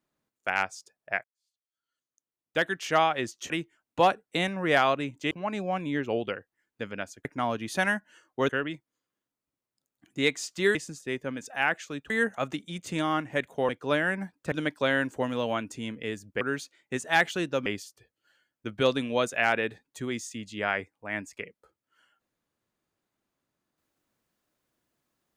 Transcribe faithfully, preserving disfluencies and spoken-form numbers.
Fast X. Deckard Shaw is chitty, but in reality, Jake is twenty-one years older than Vanessa Technology Center, where Kirby. The exterior Jason Statham is actually rear of the Eton headquarters. McLaren, the McLaren Formula One team is builders is actually the based. The building was added to a C G I landscape.